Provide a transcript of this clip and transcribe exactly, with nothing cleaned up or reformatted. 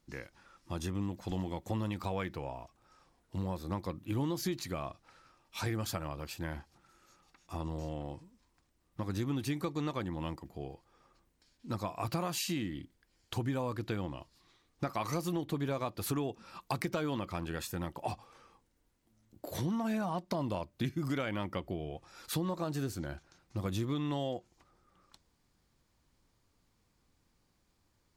で、まあ、自分の子供がこんなに可愛いとは思わず、なんかいろんなスイッチが入りましたね、私ね。あのなんか自分の人格の中にもなんかこうなんか新しい扉を開けたような、なんか開かずの扉があって、それを開けたような感じがして、なんかあこんな部屋あったんだっていうぐらい、なんかこうそんな感じですね。なんか自分の